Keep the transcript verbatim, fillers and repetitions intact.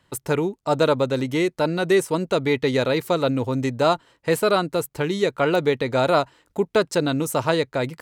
ಗ್ರಾಮಸ್ಥರು ಅದರ ಬದಲಿಗೆ ತನ್ನದೇ ಸ್ವಂತ ಬೇಟೆಯ ರೈಫಲ್ ಅನ್ನು ಹೊಂದಿದ್ದ ಹೆಸರಾಂತ ಸ್ಥಳೀಯ ಕಳ್ಳಬೇಟೆಗಾರ ಕುಟ್ಟಚ್ಚನನ್ನು ಸಹಾಯಕ್ಕಾಗಿ ಕರೆಸಿಕೊಂಡರು.